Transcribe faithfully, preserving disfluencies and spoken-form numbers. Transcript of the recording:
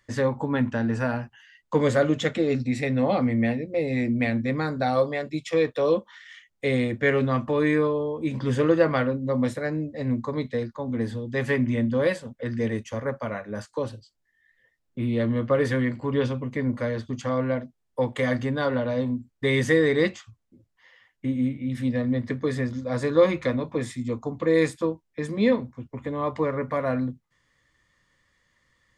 ese documental, esa, como esa lucha que él dice, no, a mí me han, me, me han demandado, me han dicho de todo, eh, pero no han podido, incluso lo llamaron, lo muestran en un comité del Congreso defendiendo eso, el derecho a reparar las cosas. Y a mí me pareció bien curioso porque nunca había escuchado hablar o que alguien hablara de, de ese derecho. Y, y- y finalmente, pues es, hace lógica, ¿no? Pues si yo compré esto, es mío, pues ¿por qué no va a poder repararlo?